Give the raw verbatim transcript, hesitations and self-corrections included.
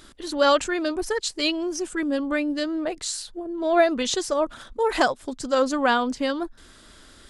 It is well to remember such things if remembering them makes one more ambitious or more helpful to those around him.